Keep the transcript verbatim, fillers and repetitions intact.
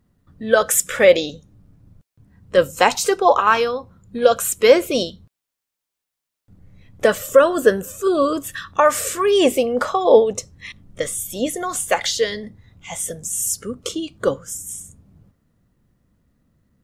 looks pretty. The vegetable aisle looks busy. The frozen foods are freezing cold. The seasonal section has some spooky ghosts.